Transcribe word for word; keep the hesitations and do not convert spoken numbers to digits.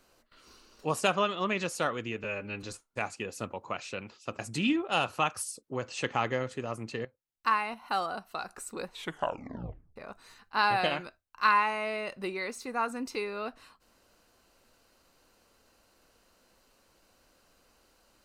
Well, Steph, let me, let me just start with you then and just ask you a simple question. So that's, do you uh, fucks with Chicago two thousand two? I hella fucks with Chicago. Um, okay. I, the year is two thousand two.